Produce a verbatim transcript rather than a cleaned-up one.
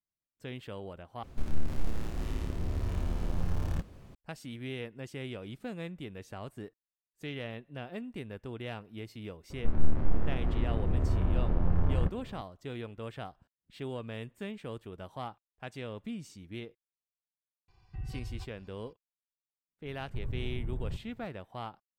遵守我的话。他喜悦那些有一份恩典的小子，虽然那恩典的度量也许有限，但只要我们启用，有多少就用多少，使我们遵守主的话，他就必喜悦。信息选读：腓拉铁非如果失败的话，